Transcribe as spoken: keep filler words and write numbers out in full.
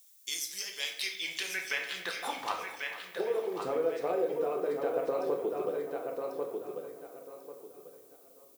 SBI ব্যাংকের internet ব্যাংকিংটা খুব ভালো। কোনো রকম ঝামেলা ছাড়াই আমি তাড়াতাড়ি টাকা ট্রান্সফার করতে পারি টাকা ট্রান্সফার করতে পারি টাকা ট্রান্সফার করতে পারি